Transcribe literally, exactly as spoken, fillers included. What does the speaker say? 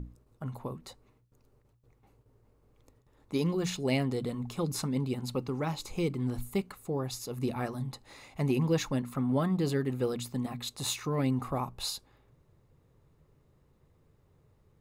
Unquote. The English landed and killed some Indians, but the rest hid in the thick forests of the island, and the English went from one deserted village to the next, destroying crops.